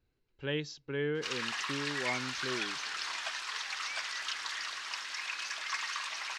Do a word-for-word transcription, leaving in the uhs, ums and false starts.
Place blue in queue one please.